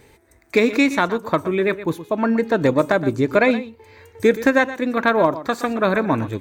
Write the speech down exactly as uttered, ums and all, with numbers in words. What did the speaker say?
कहीं कहीं साधु खटुली पुष्पमंडित देवता विजे कराई तीर्थयात्री अर्थ संग्रह में मनोयोग